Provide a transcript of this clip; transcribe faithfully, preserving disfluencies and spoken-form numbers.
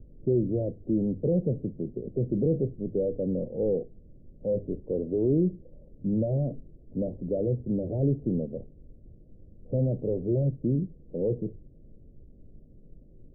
και για την πρόταση που, και στην πρόταση που του έκανε ο Όσιος Κορδούης να, να συγκαλέσει μεγάλη σύνοδο, σαν να προβλέπει ο Όσιος